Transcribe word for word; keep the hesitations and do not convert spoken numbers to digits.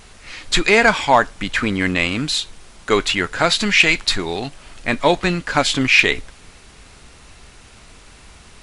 To add a heart between your names, go to your Custom Shape tool and open Custom Shape.